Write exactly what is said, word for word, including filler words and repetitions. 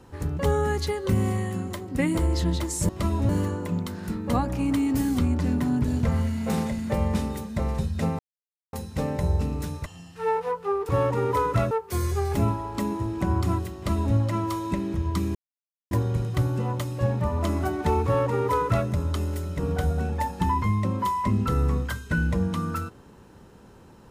Lua de mel, beijo de sol, walking in a winter wonderland.